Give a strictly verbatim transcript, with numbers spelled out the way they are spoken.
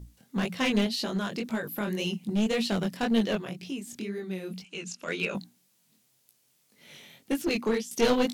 My kindness shall not depart from thee, neither shall the covenant of my peace be removed, is for you. This week we're still with